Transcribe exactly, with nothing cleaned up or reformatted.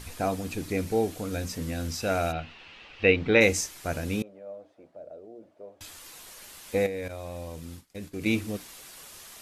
he estado mucho tiempo con la enseñanza de inglés para niños y para adultos, eh, um, el turismo